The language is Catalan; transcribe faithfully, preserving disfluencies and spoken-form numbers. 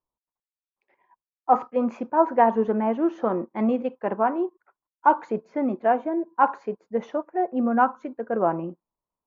Els principals gasos emesos són anhídrid carbònic, òxids de nitrogen, òxids de sofre i monòxid de carboni.